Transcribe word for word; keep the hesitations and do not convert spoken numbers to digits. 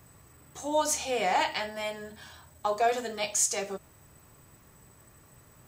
pause here and then I'll go to the next step of